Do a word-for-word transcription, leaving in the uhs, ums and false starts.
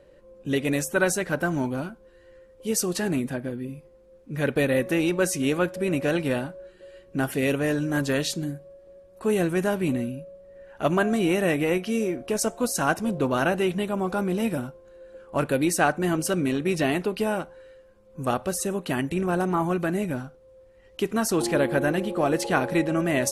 लेकिन इस तरह से खत्म होगा ये सोचा नहीं था कभी। घर पे रहते ही बस ये वक्त भी निकल गया, ना फेयरवेल ना जश्न, कोई अलविदा भी नहीं। अब मन में ये रह गया कि क्या सबको साथ में दोबारा देखने का मौका मिलेगा, और कभी साथ में हम सब मिल भी जाएं तो क्या वापस से वो कैंटीन वाला माहौल बनेगा। कितना सोच के रखा था ना कि कॉलेज के आखिरी दिनों में